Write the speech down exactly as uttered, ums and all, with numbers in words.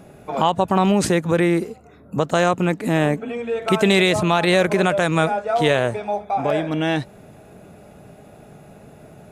आप अपना मुंह से एक बारी बताया, आपने कितनी रेस मारी है और कितना टाइम किया है? भाई मैंने